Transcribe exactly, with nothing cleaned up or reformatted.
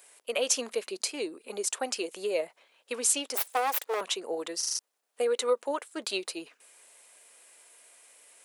In eighteen fifty-two, in his twentieth year, he received his fast marching orders. They were to report for duty.